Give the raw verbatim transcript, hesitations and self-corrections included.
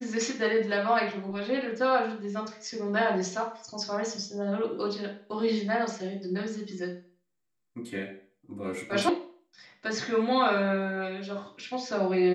décide d'aller de l'avant avec le projet, l'auteur ajoute des intrigues secondaires à l'histoire pour transformer son scénario ori- original en série de neuf épisodes. Ok. Bah, je Bah, je pense. pense- parce qu'au moins, euh, genre, je pense que ça aurait